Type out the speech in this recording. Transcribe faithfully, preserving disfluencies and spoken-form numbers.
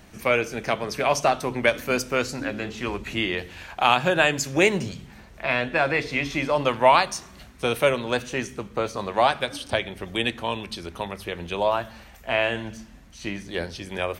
photos in a couple on the screen. I'll start talking about the first person and then she'll appear. Uh, her name's Wendy. And now there she is. She's on the right. So the photo on the left, she's the person on the right. That's taken from WinterCon, which is a conference we have in July. And she's yeah, she's in the other